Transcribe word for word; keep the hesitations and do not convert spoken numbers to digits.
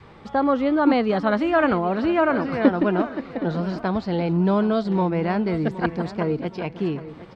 Estamos yendo a medias, ahora sí, ahora no, ahora sí, ahora no. Sí, ahora no. Bueno, nosotros estamos en el No Nos Moverán de Distrito Euskadi, aquí.